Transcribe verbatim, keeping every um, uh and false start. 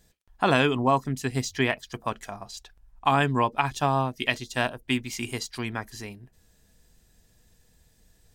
Hello and welcome to the History Extra podcast. I'm Rob Attar, the editor of B B C History magazine.